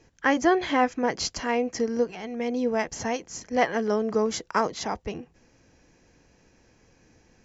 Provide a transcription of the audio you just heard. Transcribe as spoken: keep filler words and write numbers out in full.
I don't have much time to look at many websites, let alone go out shopping.